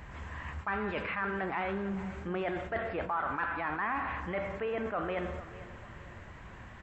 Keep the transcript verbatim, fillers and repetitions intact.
bánh về khăn nâng anh miền bích về bò mặt dạng ná nếp viên của miền